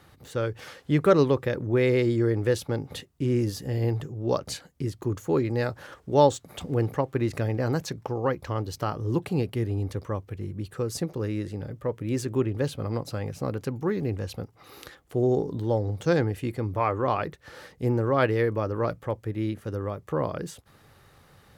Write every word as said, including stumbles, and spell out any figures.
So you've got to look at where your investment is and what is good for you. Now, whilst when property is going down, that's a great time to start looking at getting into property, because simply is, you know, property is a good investment. I'm not saying it's not. It's a brilliant investment for long term. If you can buy right in the right area, buy the right property for the right price,